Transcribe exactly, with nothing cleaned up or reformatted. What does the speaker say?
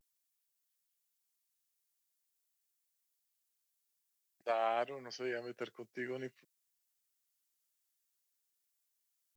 Claro, no se debía meter contigo ni